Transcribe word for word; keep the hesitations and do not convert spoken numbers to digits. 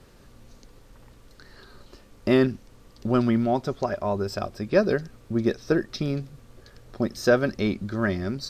And when we multiply all this out together, we get thirteen point seven eight grams